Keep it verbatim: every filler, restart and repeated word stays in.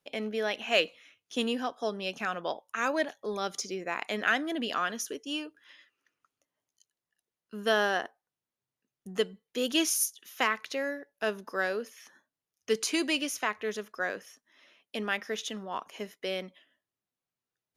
and be like, "Hey, can you help hold me accountable?" I would love to do that. And I'm going to be honest with you, the the biggest factor of growth, the two biggest factors of growth in my Christian walk have been